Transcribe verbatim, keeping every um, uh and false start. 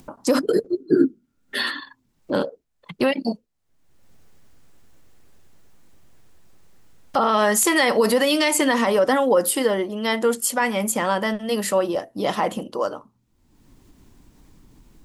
就嗯，因为呃，现在我觉得应该现在还有，但是我去的应该都是七八年前了，但那个时候也也还挺多的。